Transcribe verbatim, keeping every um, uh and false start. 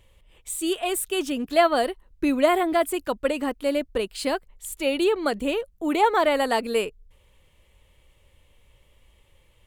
CSK. जिंकल्यावर पिवळ्या रंगाचे कपडे घातलेले प्रेक्षक स्टेडियममध्ये उड्या मारायला लागले.